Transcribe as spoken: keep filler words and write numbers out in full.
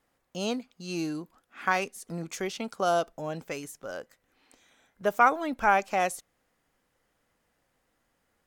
N U Heights Nutrition Club on Facebook. The following podcast